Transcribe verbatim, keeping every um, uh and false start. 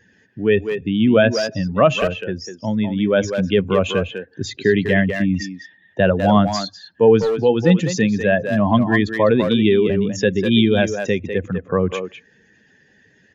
with the U S and Russia, because only the U S can give Russia the security guarantees that it wants. What was what was interesting is that, you know, Hungary is part of the E U, and he said the E U has to take a different approach.